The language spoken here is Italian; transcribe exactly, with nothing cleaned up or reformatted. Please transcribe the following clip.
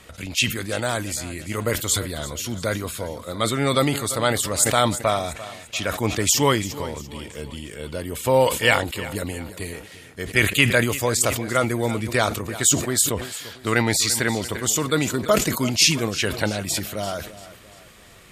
Principio di analisi di Roberto Saviano su Dario Fo. Masolino D'Amico stamani sulla Stampa ci racconta i suoi ricordi eh, di eh, Dario Fo e anche ovviamente eh, perché Dario Fo è stato un grande uomo di teatro, perché su questo dovremmo insistere molto. Professor D'Amico, in parte coincidono certe analisi fra